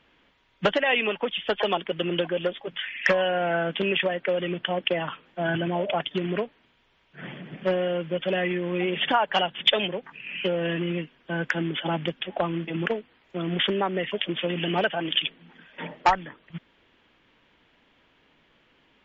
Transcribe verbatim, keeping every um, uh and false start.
በተለያዩ መልኮች ይፈጸማል። ቀደም እንደገለጽኩት ከትንሽ ቀበሌ መታወቂያ ለማውጣት ጀምሮ በተለያዩ የፍትህ አካላት ጨምሮ እኔ ከምሰራበት ተቋም ጀምሮ ሙስና የማይፈጽም ሰው የለም ማለት አንችልም አለ።